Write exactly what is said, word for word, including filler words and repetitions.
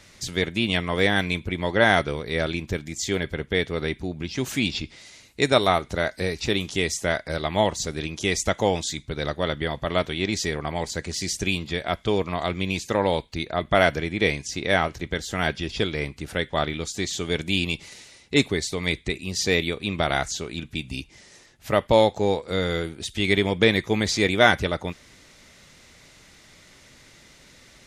Sverdini a nove anni in primo grado e all'interdizione perpetua dai pubblici uffici, e dall'altra eh, c'è l'inchiesta, eh, la morsa dell'inchiesta Consip, della quale abbiamo parlato ieri sera, una morsa che si stringe attorno al ministro Lotti, al padre di Renzi e altri personaggi eccellenti, fra i quali lo stesso Verdini, e questo mette in serio imbarazzo il P D. Fra poco eh, spiegheremo bene come si è arrivati alla